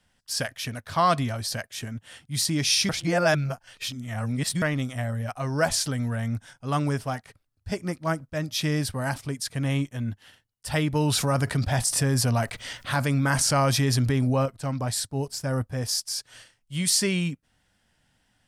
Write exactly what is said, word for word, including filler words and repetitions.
section, a cardio section. You see a training area, a wrestling ring, along with like picnic-like benches where athletes can eat, and tables for other competitors are like having massages and being worked on by sports therapists. You see